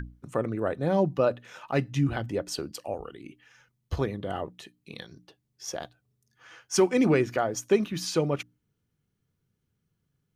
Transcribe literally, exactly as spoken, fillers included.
in front of me right now, but I do have the episodes already planned out and set. So anyways, guys, thank you so much